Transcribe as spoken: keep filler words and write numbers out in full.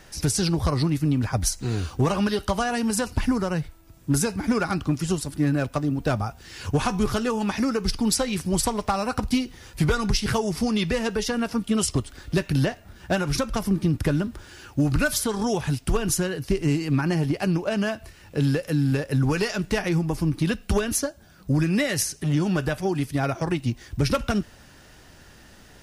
في السجن وخرجوني فيني من الحبس. مم. ورغم اللي القضايا راهي مازالت محلوله، راهي مازالت محلوله عندكم في سوسه هنا القضيه متابعه، وحبوا يخلوها محلوله باش تكون سيف مسلط على رقبتي في بالهم باش يخوفوني بها باش انا فهمتني نسكت، لكن لا، انا باش نبقى فهمتني نتكلم وبنفس الروح التوانسه، معناها لانه انا ال ال الولاء نتاعي هم فهمتني للتوانسه وللناس اللي هم دافعوا لي فيني على حريتي باش نبقى